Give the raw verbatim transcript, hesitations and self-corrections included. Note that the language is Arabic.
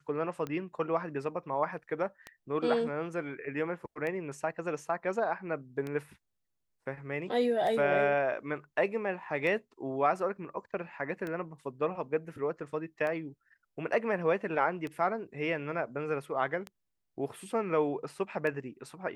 كلنا فاضيين، كل واحد بيظبط مع واحد كده، نقول امم احنا ننزل اليوم الفلاني من الساعة كذا للساعة كذا، احنا بنلف. فاهماني؟ ايوه ايوه ايوه. فمن اجمل الحاجات، وعايز اقولك من اكتر الحاجات اللي انا بفضلها بجد في الوقت الفاضي بتاعي، و- ومن اجمل الهوايات اللي عندي فعلا، هي ان انا بنزل اسوق عجل. وخصوصا لو الصبح بدري، الصبح